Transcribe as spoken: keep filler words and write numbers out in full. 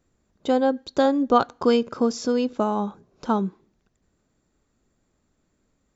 Jonathon bought Kueh Kosui For Tom